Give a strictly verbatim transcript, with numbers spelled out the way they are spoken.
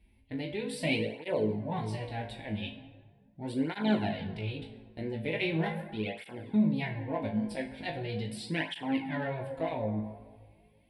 And they do say that Will was at our tourney. Was none other, indeed, than the very Roughbeard from whom young Robin so cleverly did snatch my arrow of gold.